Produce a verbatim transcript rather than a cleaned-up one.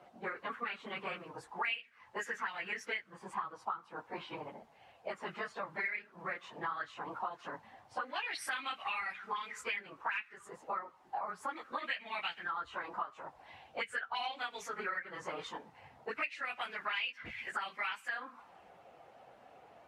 your information you gave me was great. This is how I used it. This is how the sponsor appreciated it. It's a, just a very rich knowledge-sharing culture. So what are some of our long-standing practices, or, or some, a little bit more about the knowledge-sharing culture? It's at all levels of the organization. The picture up on the right is Al Grasso.